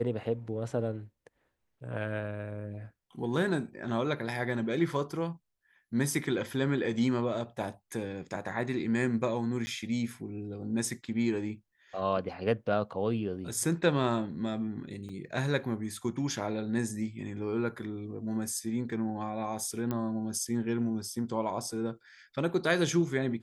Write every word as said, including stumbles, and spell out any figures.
تاني بحبه مثلا. آه... والله انا انا هقول لك على حاجه. انا بقالي فتره ماسك الافلام القديمه بقى بتاعت بتاعت عادل امام بقى ونور الشريف وال- والناس الكبيره دي. اه دي حاجات بقى قوية دي. بس انت ما ما يعني اهلك ما بيسكتوش على الناس دي، يعني لو يقول لك الممثلين كانوا على عصرنا ممثلين غير الممثلين بتوع العصر ده. فانا كنت عايز اشوف يعني